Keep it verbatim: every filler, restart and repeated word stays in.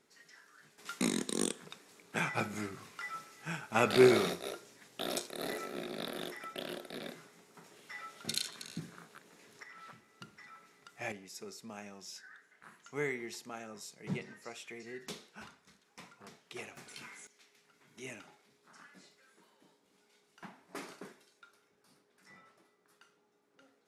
Abu. Abu. How are you so smiles? Where are your smiles? Are you getting frustrated? Oh, get him. Get him.